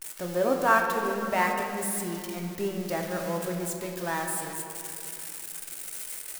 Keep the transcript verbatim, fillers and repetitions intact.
The little doctor leaned back in his seat and beamed at her over his big glasses.